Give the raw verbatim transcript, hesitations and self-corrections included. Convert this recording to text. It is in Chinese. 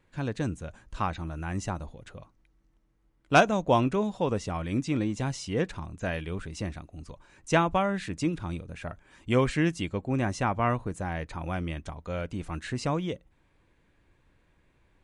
开了镇子，踏上了南下的火车。来到广州后的小玲进了一家鞋厂，在流水线上工作，加班是经常有的事儿。有时几个姑娘下班会在厂外面找个地方吃宵夜。